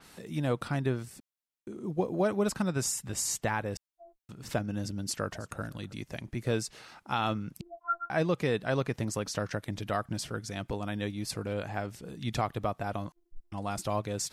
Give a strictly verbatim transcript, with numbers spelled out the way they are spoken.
you know, kind of what what what is kind of the the status of feminism in Star Trek currently, do you think? Because um, I look at I look at things like Star Trek Into Darkness, for example, and I know you sort of have you talked about that on, on last August.